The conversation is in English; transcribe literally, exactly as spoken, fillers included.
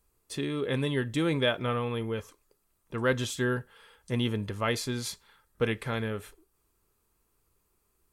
two, and then you're doing that not only with the register and even devices, but it kind of